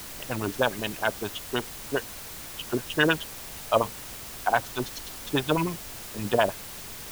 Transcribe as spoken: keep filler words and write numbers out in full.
and resentment at the scripture, scriptures of asceticism and death.